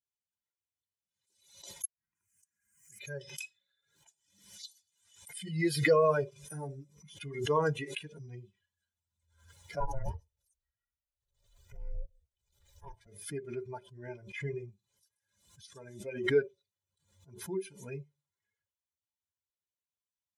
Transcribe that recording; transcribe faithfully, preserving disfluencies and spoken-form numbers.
Okay. A few years ago, I um, installed a Dynajet kit in the car. Uh, after a fair bit of mucking around and tuning, it's running very good. Unfortunately,